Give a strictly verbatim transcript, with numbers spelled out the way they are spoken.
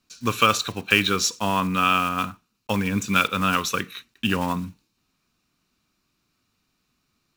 the first couple pages on uh, on the internet, and then I was like, yawn.